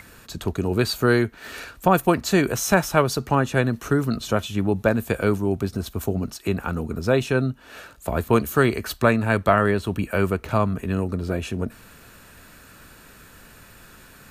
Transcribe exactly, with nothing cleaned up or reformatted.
to talking all this through. five point two, assess how a supply chain improvement strategy will benefit overall business performance in an organisation. five point three, explain how barriers will be overcome in an organisation when